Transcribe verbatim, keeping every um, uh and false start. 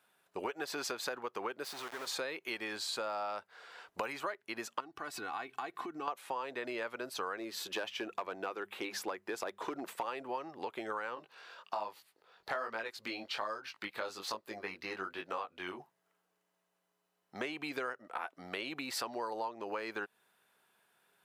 The witnesses have said what the witnesses are going to say. It is, uh, but he's right. It is unprecedented. I, I could not find any evidence or any suggestion of another case like this. I couldn't find one looking around of paramedics being charged because of something they did or did not do. Maybe there, uh, maybe somewhere along the way there.